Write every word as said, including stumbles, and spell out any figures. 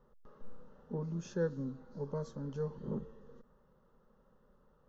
Olúṣẹ́gun Ọbásanjọ́.